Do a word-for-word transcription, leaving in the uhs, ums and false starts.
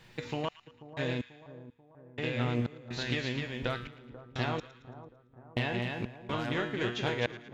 and on Thanksgiving, Doctor Now and Well, Yurkovich, I got